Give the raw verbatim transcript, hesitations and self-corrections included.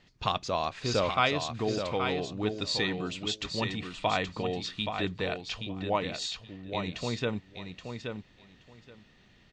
pops off. His so highest off. goal so total highest with goal the Sabres was twenty-five goals. He did that twice. In twenty-seven